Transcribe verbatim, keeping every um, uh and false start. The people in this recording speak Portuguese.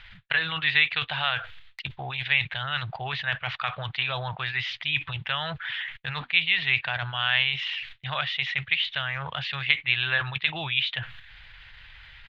pra ele não dizer que eu tava, tipo, inventando coisa, né, pra ficar contigo, alguma coisa desse tipo. Então, eu não quis dizer, cara, mas eu achei sempre estranho, assim, o jeito dele, ele é muito egoísta.